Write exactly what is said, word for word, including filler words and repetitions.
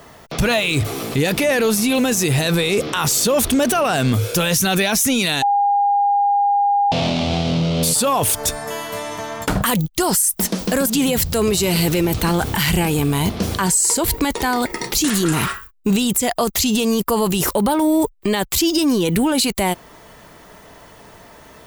Prej, jaký je rozdíl mezi heavy a soft metalem? To je snad jasný, ne? Soft. A dost. Rozdíl je v tom, že heavy metal hrajeme a soft metal třídíme. Více o třídění kovových obalů na třídění je důležité